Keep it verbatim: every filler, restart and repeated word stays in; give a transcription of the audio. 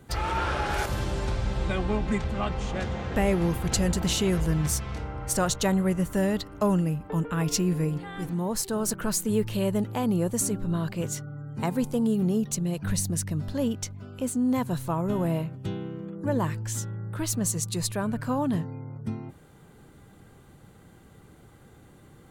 There will be bloodshed. Beowulf: Return to the Shieldlands starts January the third, only on I T V. With more stores across the U K than any other supermarket, everything you need to make Christmas complete is never far away. Relax, Christmas is just round the corner.